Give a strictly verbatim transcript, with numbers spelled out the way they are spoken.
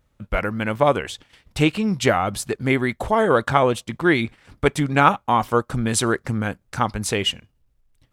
the betterment of others, taking jobs that may require a college degree but do not offer commensurate com- compensation.